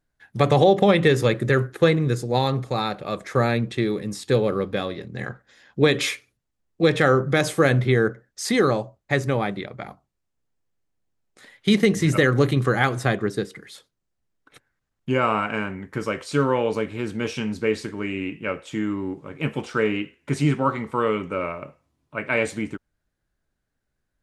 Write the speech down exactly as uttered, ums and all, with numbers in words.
But the whole point is like they're planning this long plot of trying to instill a rebellion there, which which our best friend here, Cyril, has no idea about. He thinks he's there looking for outside resistors. Yeah, and because like Cyril's like his mission's basically, you know, to like infiltrate because he's working for the like I S B